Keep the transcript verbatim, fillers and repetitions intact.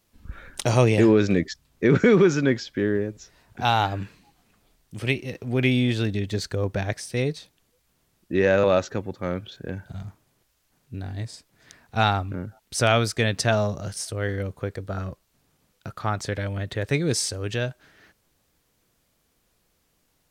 Oh yeah, it was an ex- it, it was an experience. Um, what do you, what do you usually do? Just go backstage? Yeah, the last couple times. Yeah. Oh, nice. Um, yeah. So I was gonna tell a story real quick about a concert I went to. I think it was Soja.